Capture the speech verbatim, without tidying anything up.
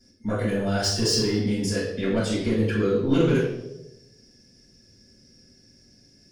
Market elasticity means that, you know, once you get into a little bit of